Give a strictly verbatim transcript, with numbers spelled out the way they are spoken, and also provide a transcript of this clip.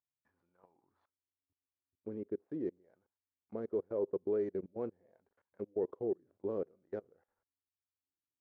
his nose. When he could see again, Michael held the blade in one hand and wore Corey's blood on the other.